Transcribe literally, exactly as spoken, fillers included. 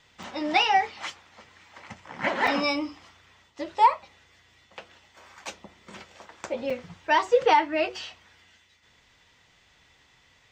in there, and then zip that. Put your frosty beverage.